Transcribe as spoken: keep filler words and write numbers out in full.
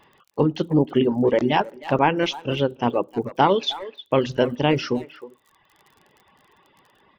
Com tot nucli emmurallat, Cabanes presentava portals pels d'entrar i sortir.